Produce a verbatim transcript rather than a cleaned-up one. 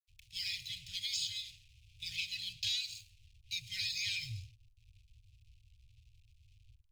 por el compromiso, por la voluntad y por el diálogo.